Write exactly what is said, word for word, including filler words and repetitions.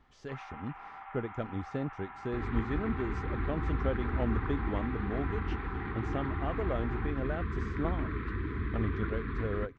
session, credit company Centric says New Zealanders are concentrating on the big one, the mortgage, and some other loans are being allowed to slide. Managing Director